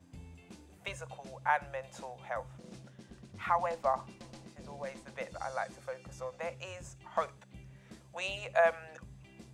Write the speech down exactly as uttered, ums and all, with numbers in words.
physical and mental health. However, this is always the bit that I like to focus on, there is hope. We um,